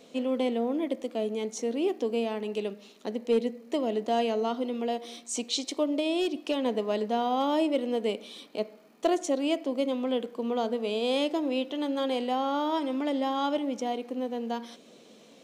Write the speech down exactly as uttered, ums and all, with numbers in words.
ഇതിലൂടെ ലോൺ എടുത്തു കഴിഞ്ഞാൽ ചെറിയ തുകയാണെങ്കിലും അത് പെരുത്ത് വലുതായി അള്ളാഹു നമ്മളെ ശിക്ഷിച്ചു കൊണ്ടേയിരിക്കുകയാണ്. അത് വലുതായി വരുന്നത്. എത്ര ചെറിയ തുക നമ്മൾ എടുക്കുമ്പോഴും അത് വേഗം വീട്ടണം എന്നാണ് എല്ലാ നമ്മളെല്ലാവരും വിചാരിക്കുന്നത്. എന്താ